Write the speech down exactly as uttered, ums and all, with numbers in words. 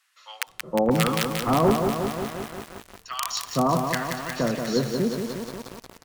On, out, task, characteristics,